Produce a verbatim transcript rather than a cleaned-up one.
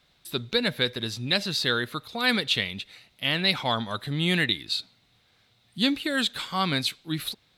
the benefit that is necessary for climate change, and they harm our communities. Jean-Pierre's comments reflect